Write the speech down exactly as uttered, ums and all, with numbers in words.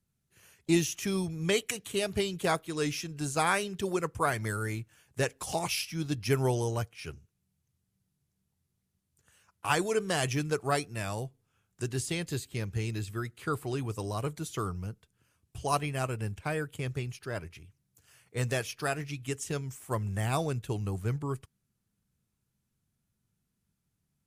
is to make a campaign calculation designed to win a primary that costs you the general election. I would imagine that right now, the DeSantis campaign is very carefully, with a lot of discernment, plotting out an entire campaign strategy. And that strategy gets him from now until November of